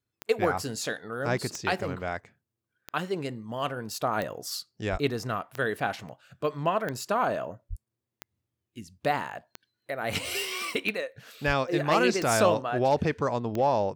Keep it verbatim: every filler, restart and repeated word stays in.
It yeah. works in certain rooms. I could see it I coming think, back. I think in modern styles, yeah. it is not very fashionable. But modern style is bad, and I hate it. Now, in I modern style, so wallpaper on the wall